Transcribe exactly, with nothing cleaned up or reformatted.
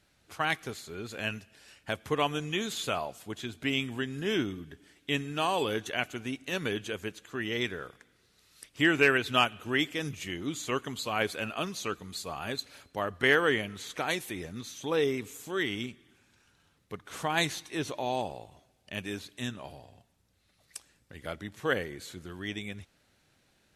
practices and have put on the new self, which is being renewed in knowledge after the image of its creator. Here there is not Greek and Jew, circumcised and uncircumcised, barbarian, Scythian, slave, free, but Christ is all and is in all. May God be praised through the reading and